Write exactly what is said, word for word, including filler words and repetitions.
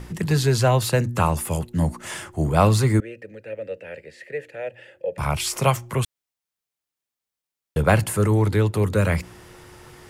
Deden ze zelfs zijn taalfout nog, hoewel ze geweten moet hebben dat haar geschrift haar op haar strafproces werd veroordeeld door de rechter.